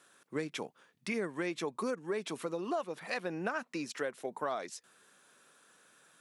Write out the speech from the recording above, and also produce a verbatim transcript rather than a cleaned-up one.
Rachel, dear Rachel, good Rachel, for the love of heaven, not these dreadful cries.